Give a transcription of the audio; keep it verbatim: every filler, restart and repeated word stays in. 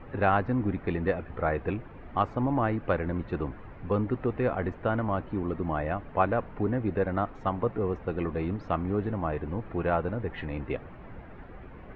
രാജൻ ഗുരുക്കലിൻ്റെ അഭിപ്രായത്തിൽ അസമമായി പരിണമിച്ചതും ബന്ധുത്വത്തെ അടിസ്ഥാനമാക്കിയുള്ളതുമായ പല പുനഃവിതരണ സമ്പദ് വ്യവസ്ഥകളുടെയും സംയോജനമായിരുന്നു പുരാതന ദക്ഷിണേന്ത്യ.